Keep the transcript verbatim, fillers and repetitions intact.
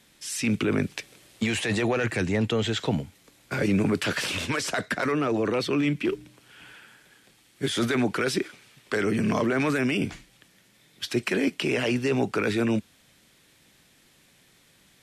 simplemente. ¿Y usted llegó a la alcaldía entonces cómo? Ay, no me, no me sacaron a gorrazo limpio. Eso es democracia, pero no hablemos de mí. ¿Usted cree que hay democracia en un